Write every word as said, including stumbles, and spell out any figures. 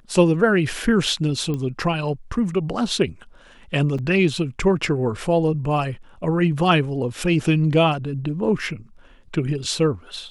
So the very fierceness of the trial proved a blessing, and the days of torture were followed by a revival of faith in God and devotion to his service.